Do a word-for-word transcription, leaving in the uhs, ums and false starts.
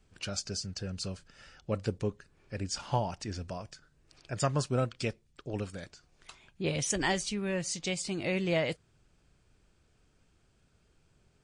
justice in terms of what the book at its heart is about. And sometimes we don't get all of that. Yes, and as you were suggesting earlier, it